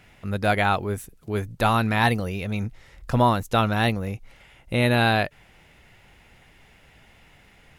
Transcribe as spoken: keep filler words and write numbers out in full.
on the dugout with, with Don Mattingly. I mean, come on, it's Don Mattingly. And uh,